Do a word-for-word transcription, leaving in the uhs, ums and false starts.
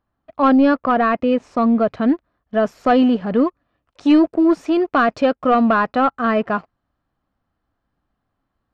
अन्य कराटे सङ्गठन र शैलीहरू क्योकुसिन पाठ्यक्रमबाट आएका